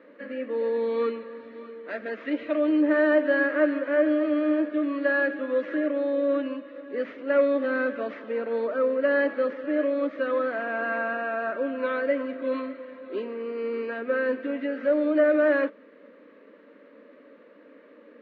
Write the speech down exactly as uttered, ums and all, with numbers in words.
أفسحر هذا أم أنتم لا تبصرون اصلوها فاصبروا أو لا تصبروا سواء عليكم إنما تجزون ما